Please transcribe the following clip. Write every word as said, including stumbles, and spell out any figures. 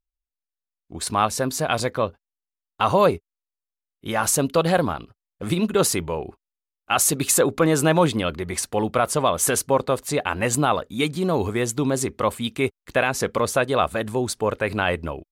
Usmál jsem se a řekl, ahoj, já jsem Todd Herman, vím, kdo jsi, Bo. Asi bych se úplně znemožnil, kdybych spolupracoval se sportovci a neznal jedinou hvězdu mezi profíky, která se prosadila ve dvou sportech najednou.